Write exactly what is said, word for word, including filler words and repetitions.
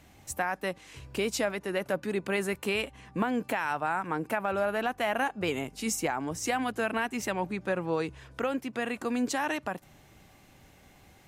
State che ci avete detto a più riprese che mancava, mancava l'ora della Terra. Bene, ci siamo, siamo tornati, siamo qui per voi, pronti per ricominciare. Part-